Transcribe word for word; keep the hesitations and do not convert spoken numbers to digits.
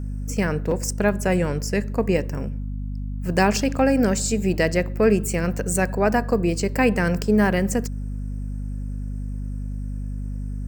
policjantów sprawdzających kobietę. W dalszej kolejności widać, jak policjant zakłada kobiecie kajdanki na ręce